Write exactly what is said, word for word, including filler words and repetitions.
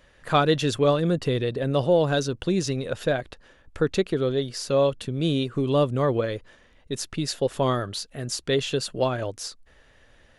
Cottage is well imitated, and the whole has a pleasing effect, particularly so to me who love Norway, its peaceful farms and spacious wilds.